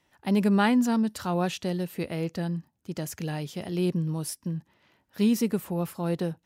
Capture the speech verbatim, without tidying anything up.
Eine gemeinsame Trauerstelle für Eltern, die das Gleiche erleben mussten. Riesige Vorfreude